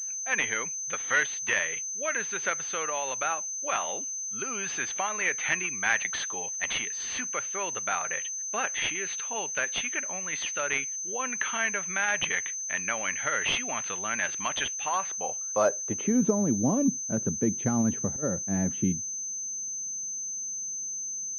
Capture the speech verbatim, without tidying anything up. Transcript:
Anywho, the first day. What is this episode all about? Well, Luz is finally attending magic school, and she is super thrilled about it. But she is told that she could only study one kind of magic, and knowing her, she wants to learn as much as possible. But to choose only one, that's a big challenge for her, and if she